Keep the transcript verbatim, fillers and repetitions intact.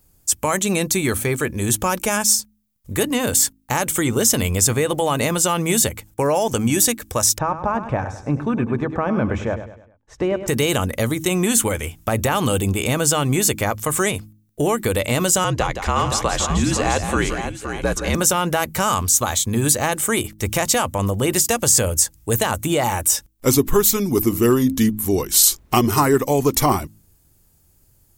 Barging into your favorite news podcasts? Good news. Ad-free listening is available on Amazon Music for all the music plus top podcasts included with your Prime membership. Stay up to date on everything newsworthy by downloading the Amazon Music app for free. Or go to amazon.com slash news ad free. That's amazon.com slash news ad free to catch up on the latest episodes without the ads. As a person with a very deep voice, I'm hired all the time